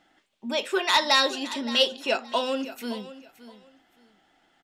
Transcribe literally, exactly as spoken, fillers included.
Which one allows you to make your own food?